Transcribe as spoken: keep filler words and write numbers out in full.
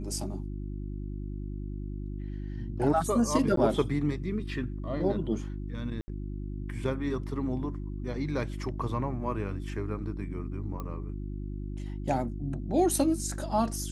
da sana. Yani borsa, aslında şey abi, de var. Borsa bilmediğim için aynen. Doğrudur. Yani güzel bir yatırım olur. Ya illaki çok kazanan var yani. Çevremde de gördüğüm var abi. Ya borsanın artısı